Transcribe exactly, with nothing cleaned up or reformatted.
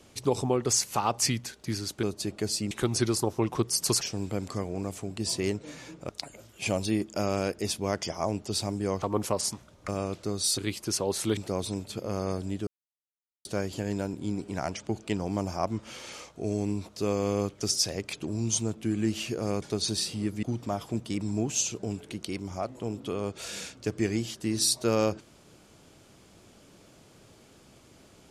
noch einmal das Fazit dieses Be- circa sieben. Können Sie das noch mal kurz zusammen? Schon beim Corona-Fonds gesehen. Schauen Sie, äh, es war klar und das haben wir auch zusammenfassen. Äh, das Richt es aus, vielleicht tausend äh, Niederösterreicherinnen in, in Anspruch genommen haben. Und äh, das zeigt uns natürlich, äh, dass es hier Gutmachung geben muss und gegeben hat. Und äh, der Bericht ist äh,